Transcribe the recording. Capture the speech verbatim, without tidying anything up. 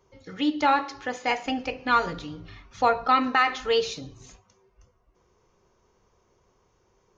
retort processing technology for combat rations.